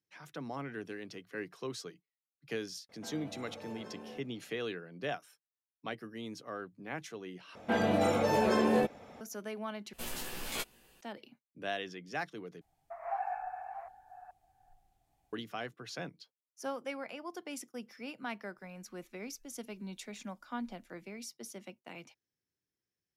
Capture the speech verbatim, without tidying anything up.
have to monitor their intake very closely because consuming too much can lead to kidney failure and death. Microgreens are naturally high. So they wanted to study. That is exactly what they forty-five percent. So they were able to basically create microgreens with very specific nutritional content for very specific dietary.